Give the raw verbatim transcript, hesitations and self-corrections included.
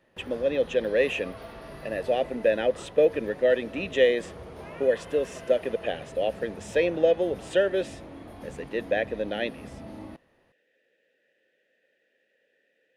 millennial generation and has often been outspoken regarding D Js who are still stuck in the past, offering the same level of service as they did back in the nineties.